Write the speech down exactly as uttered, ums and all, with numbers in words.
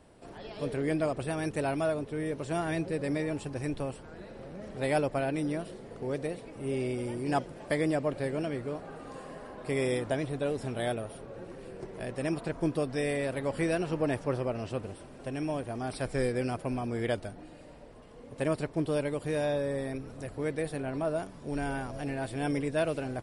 contribuyendo aproximadamente, la Armada contribuye aproximadamente de medio unos setecientos regalos para niños, juguetes y un pequeño aporte económico que también se traduce en regalos. Eh, tenemos tres puntos de recogida, no supone esfuerzo para nosotros. Tenemos, además se hace de una forma muy grata. Tenemos tres puntos de recogida de, de juguetes en la Armada, una en el Nacional Militar, otra en la